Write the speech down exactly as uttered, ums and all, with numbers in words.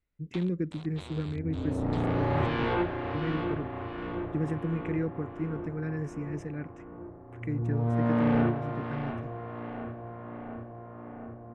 Entiendo que tú tienes tus amigos y pues en este momento me siento con ellos, pero yo me siento muy querido por ti, no tengo la necesidad de celarte, porque yo sé que tú me amas y yo te amo a ti.